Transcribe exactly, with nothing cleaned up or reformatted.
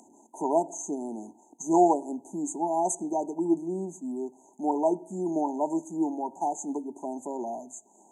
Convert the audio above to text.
correction and joy and peace. We're asking, God, that we would leave here more like you, more in love with you, and more passionate about your plan for our lives.